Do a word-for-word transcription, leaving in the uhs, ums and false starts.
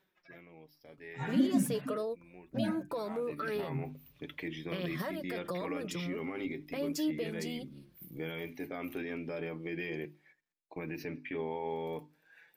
वीह सैकड़ो ॿियूं क़ौमूं आहिनि ऐं हर हिक क़ौम जूं पंहिंजी पंहिंजी veramente tanto di andare a vedere, come ad esempio